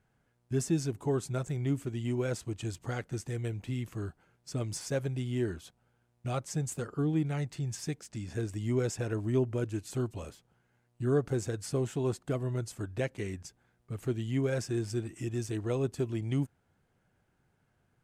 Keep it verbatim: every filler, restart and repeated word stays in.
This is, of course, nothing new for the U S, which has practiced M M T for some seventy years. Not since the early nineteen sixties has the U S had a real budget surplus. Europe has had socialist governments for decades, but for the U S it is a relatively new